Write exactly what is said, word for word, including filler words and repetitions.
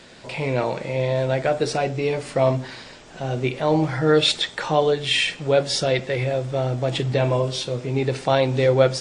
Volcano, and I got this idea from uh, the Elmhurst College website. They have uh, a bunch of demos, so if you need to find their website,